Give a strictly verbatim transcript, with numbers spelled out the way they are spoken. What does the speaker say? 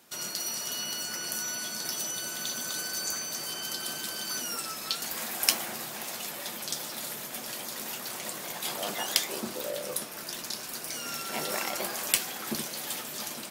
Green, blue, and red.